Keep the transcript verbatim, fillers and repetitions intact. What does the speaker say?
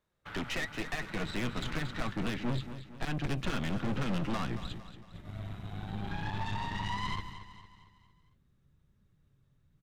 to check the accuracy of the stress calculations and to determine component lives.